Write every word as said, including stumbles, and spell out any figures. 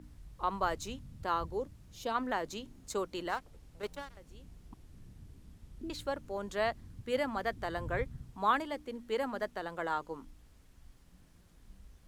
அம்பாஜி, தாகூர், ஷாம்லாஜி, சோட்டிலா, பெச்சாராஜி, மண்டேஸ்வர் போன்ற பிற மதத் தலங்கள் மாநிலத்தின் பிற மதத் தலங்களாகும்.